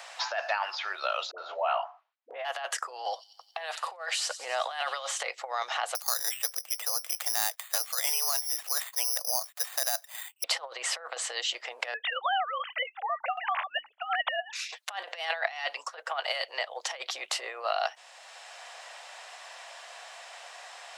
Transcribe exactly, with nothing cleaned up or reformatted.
set down through those as well. Yeah, that's cool. And of course, you know, Atlanta Real Estate Forum has a partnership with Utility Connect. So for anyone who's listening that wants to set up utility services, you can go to atlanta real estate forum dot com and find a, find a banner ad and click on it, and it will take you to uh,